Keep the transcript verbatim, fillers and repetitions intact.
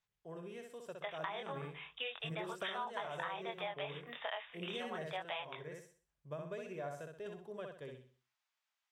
उणिवीह सौ सतेतालीह में हिंदुस्तान जे आज़ादी खां पोइ इंडियन नेशनल कांग्रेस बम्बई रियासत ते हुकूमत कई।